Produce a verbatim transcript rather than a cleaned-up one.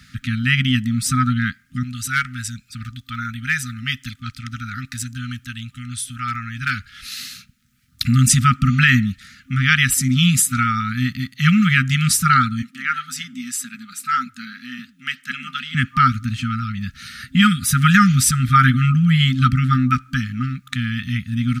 perché Allegri ha dimostrato che quando serve, se, soprattutto nella ripresa, lo mette il quattro tre tre, anche se deve mettere in cono Sturaro nei tre, non si fa problemi, magari a sinistra. È uno che ha dimostrato, impiegato così, di essere devastante, e mette il motorino e parte, diceva Davide. Io, se vogliamo, possiamo fare con lui la prova Mbappé, no? Che è,